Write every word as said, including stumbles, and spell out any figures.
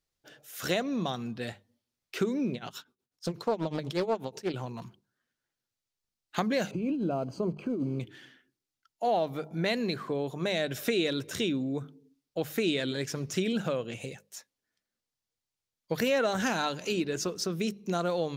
främmande kungar som kommer med gåvor till honom. Han blir hyllad som kung av människor med fel tro och fel liksom, tillhörighet. Och redan här i det så, så vittnar det om